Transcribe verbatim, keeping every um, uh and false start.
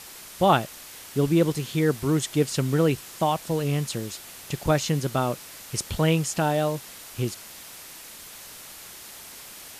But you'll be able to hear Bruce give some really thoughtful answers to questions about his playing style, his